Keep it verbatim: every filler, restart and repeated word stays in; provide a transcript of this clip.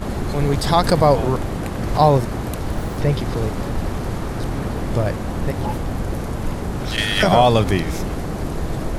when we talk about all of, thank you, Philippe. But thank you. Yeah, all of these.